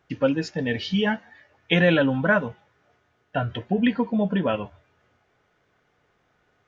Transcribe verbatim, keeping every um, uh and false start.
principal de esta energía era el alumbrado, tanto público como privado.